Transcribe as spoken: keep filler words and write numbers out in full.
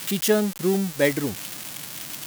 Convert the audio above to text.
kitchen room bedroom